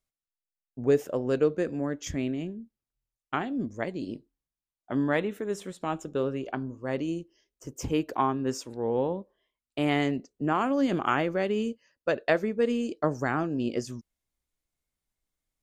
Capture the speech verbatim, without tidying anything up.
with a little bit more training, I'm ready. I'm ready for this responsibility. I'm ready to take on this role. And not only am I ready, but everybody around me is